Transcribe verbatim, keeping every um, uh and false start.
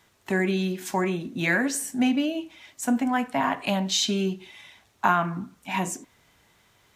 thirty, forty years, maybe, something like that. And she um, has